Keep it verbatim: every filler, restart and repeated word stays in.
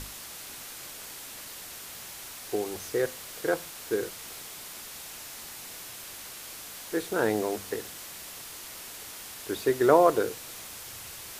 Hon ser trött ut. Lyssna en gång till. Du ser glad ut.